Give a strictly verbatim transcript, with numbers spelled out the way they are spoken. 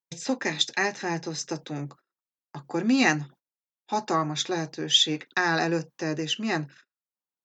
egy szokást átváltoztatunk, akkor milyen hatalmas lehetőség áll előtted, és milyen